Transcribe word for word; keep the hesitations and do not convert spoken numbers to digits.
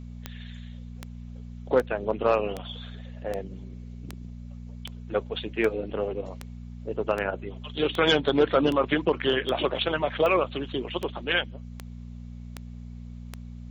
cuesta encontrar eh, lo positivo dentro de lo, de lo tan negativo. Yo extraño entender también, Martín, porque las ocasiones más claras las tuvisteis vosotros también, ¿no?